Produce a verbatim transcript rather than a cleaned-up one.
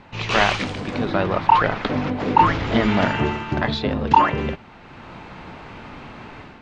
trap because I left trap in there. Actually, I like it.